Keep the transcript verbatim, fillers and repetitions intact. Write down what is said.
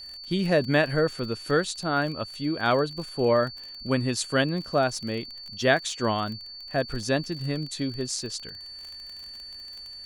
He had met her for the first time a few hours before, when his friend and classmate, Jack Strawn, had presented him to his sister.